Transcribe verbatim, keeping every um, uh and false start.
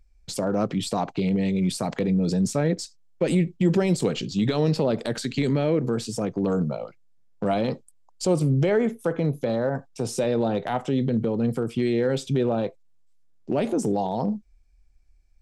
startup, you stop gaming and you stop getting those insights, but you, your brain switches. You go into like execute mode versus like learn mode, right? So it's very freaking fair to say, like, after you've been building for a few years, to be like, life is long.